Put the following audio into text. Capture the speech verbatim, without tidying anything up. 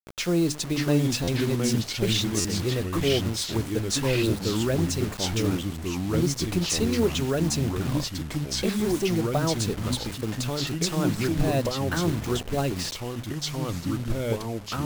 tree is to be maintained in its efficiency in accordance with the terms of the renting contract. It is to continue its renting cost. Everything about it must be from time to time repaired and replaced.